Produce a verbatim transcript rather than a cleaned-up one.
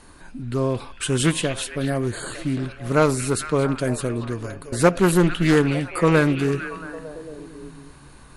do przeżycia wspaniałych chwil wraz z zespołem tańca ludowego. Zaprezentujemy kolędy